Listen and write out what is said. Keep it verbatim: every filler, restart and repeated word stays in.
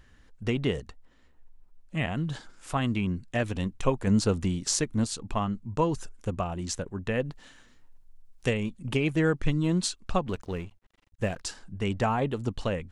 They did, and, finding evident tokens of the sickness upon both the bodies that were dead, they gave their opinions publicly that they died of the plague.